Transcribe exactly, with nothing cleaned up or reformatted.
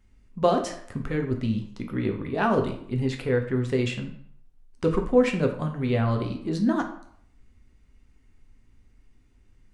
But, compared with the degree of reality in his characterization, the proportion of unreality is not